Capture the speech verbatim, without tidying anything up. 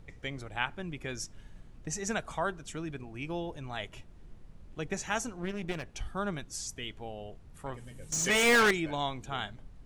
things would happen, because this isn't a card that's really been legal in like like this hasn't really been a tournament staple for a very long time.